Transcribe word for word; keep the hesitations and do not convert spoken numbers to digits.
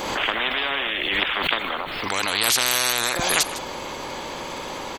familia y, y disfrutando, ¿no? Bueno, ya se...